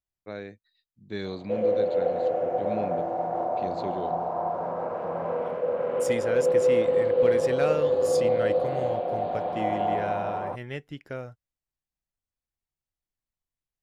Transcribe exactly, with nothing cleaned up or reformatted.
de, de dos mundos dentro de nuestro propio mundo, pienso yo. Sí, sabes que sí, eh, por ese lado, si no hay como compatibilidad genética,